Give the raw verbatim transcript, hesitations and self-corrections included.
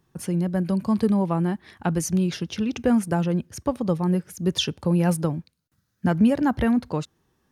będą kontynuowane, aby zmniejszyć liczbę zdarzeń spowodowanych zbyt szybką jazdą. Nadmierna prędkość